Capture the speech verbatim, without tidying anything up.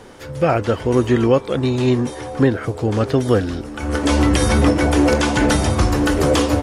بعد خروج الوطنيين من حكومة الظل.